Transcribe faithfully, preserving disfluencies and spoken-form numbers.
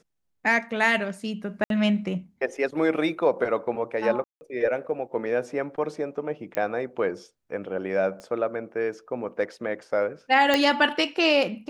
Ah, claro, sí, totalmente. Que sí es muy rico, pero como que allá lo consideran como comida cien por ciento mexicana y pues en realidad solamente es como Tex-Mex, ¿sabes? Claro, y aparte que,